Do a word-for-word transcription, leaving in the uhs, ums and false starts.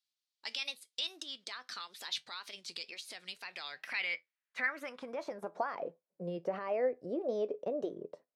Again, it's Indeed.com slash profiting to get your seventy-five dollars credit. Terms and conditions apply. Need to hire? You need Indeed.